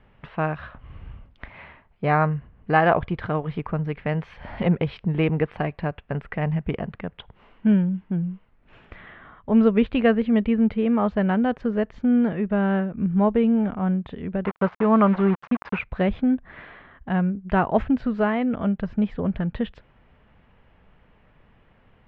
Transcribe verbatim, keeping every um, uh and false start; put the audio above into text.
einfach, ja, leider auch die traurige Konsequenz im echten Leben gezeigt hat, wenn es kein Happy End gibt. Hm, hm. Umso wichtiger, sich mit diesen Themen auseinanderzusetzen, über Mobbing und über Depression und Suizid zu sprechen, ähm, da offen zu sein und das nicht so unter den Tisch zu